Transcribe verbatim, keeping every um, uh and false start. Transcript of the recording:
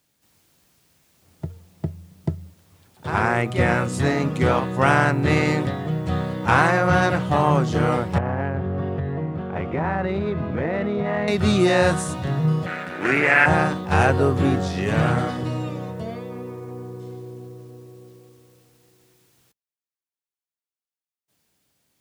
I can't think of running, I wanna hold your hand. I got many ideas, we are Adovision.